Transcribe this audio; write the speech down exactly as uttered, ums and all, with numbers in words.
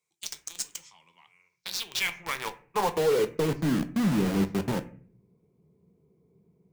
隔膜就好了嘛。但是我现在忽然有那么多人都是预言的时候，